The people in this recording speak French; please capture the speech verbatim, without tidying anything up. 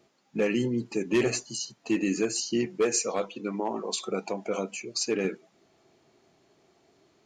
La limite d'élasticité des aciers baisse rapidement lorsque la température s'élève.